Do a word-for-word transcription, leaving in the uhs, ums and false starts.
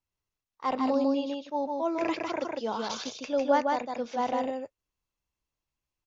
Er mwyn i'r bobl recordio allu clywed ar gyfer yr